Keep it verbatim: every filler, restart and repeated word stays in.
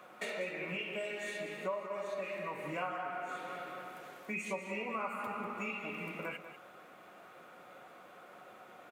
Ερημίτες, Μητώδες και Κοινοβιάδες πιστοποιούν αυτού του τύπου την